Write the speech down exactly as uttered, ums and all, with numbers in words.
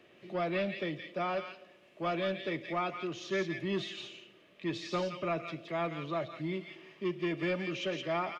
quarenta e quatro serviços que são praticados aqui e devemos chegar